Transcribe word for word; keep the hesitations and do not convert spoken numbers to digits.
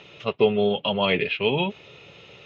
里も甘いでしょ